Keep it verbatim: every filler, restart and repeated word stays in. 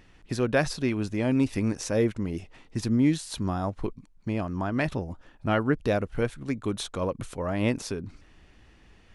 His audacity was the only thing that saved me. His amused smile put me on my mettle, and I ripped out a perfectly good scallop before I answered.